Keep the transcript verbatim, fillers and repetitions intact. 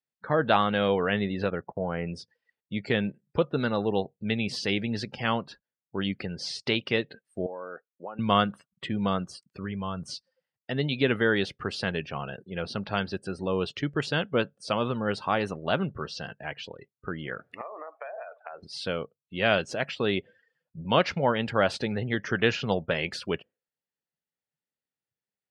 Cardano or any of these other coins, you can put them in a little mini savings account where you can stake it for one month, two months, three months, and then you get a various percentage on it. You know, sometimes it's as low as two percent, but some of them are as high as eleven percent actually per year. Oh, not bad. So, yeah, it's actually much more interesting than your traditional banks, which